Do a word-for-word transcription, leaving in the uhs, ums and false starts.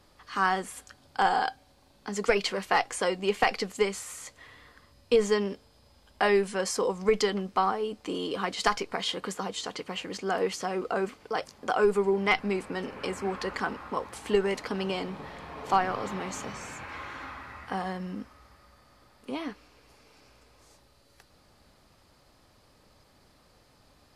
has uh, has a greater effect. So the effect of this isn't over sort of ridden by the hydrostatic pressure, because the hydrostatic pressure is low, so over, like the overall net movement is water come well fluid coming in via osmosis. Um, yeah.